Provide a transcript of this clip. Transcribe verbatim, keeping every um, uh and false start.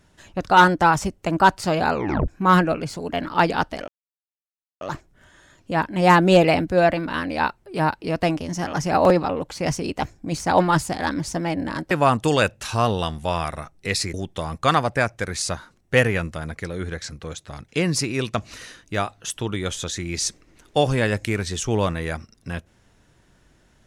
jotka antaa sitten katsojalle mahdollisuuden ajatella. Ja ne jää mieleen pyörimään ja, ja jotenkin sellaisia oivalluksia siitä, missä omassa elämässä mennään. Te vaan tulet Hallanvaara esiin. Puhutaan Kanavateatterissa perjantaina kello yhdeksäntoista on ensi-ilta ja studiossa siis ohjaaja Kirsi Sulonen ja näyttelijä